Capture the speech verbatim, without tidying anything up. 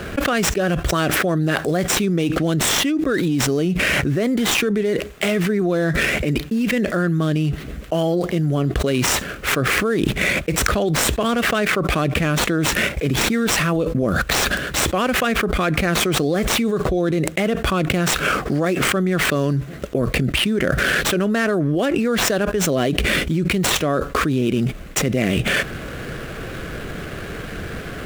Spotify's got a platform that lets you make one super easily, then distribute it everywhere and even earn money all in one place for free. It's called Spotify for Podcasters, and here's how it works. Spotify for Podcasters lets you record and edit podcasts right from your phone or computer. So no matter what your setup is like, you can start creating today.